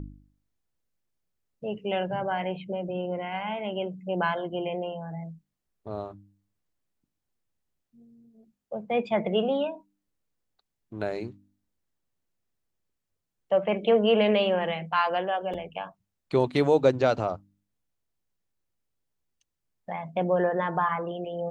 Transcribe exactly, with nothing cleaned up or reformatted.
एक लड़का बारिश में भीग रहा है लेकिन उसके बाल गीले नहीं हो रहे हैं। हाँ। उसने छतरी ली है। नहीं। तो फिर क्यों गीले नहीं हो रहे हैं? पागल वागल है क्या? क्योंकि वो गंजा था। वैसे बोलो ना, बाल ही नहीं